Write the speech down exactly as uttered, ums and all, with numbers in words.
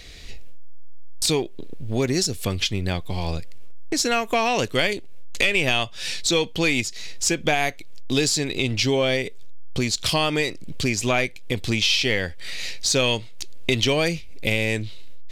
So what is a functioning alcoholic? It's an alcoholic, right? Anyhow, so please sit back, listen, enjoy. Please comment, please like, and please share. So enjoy, and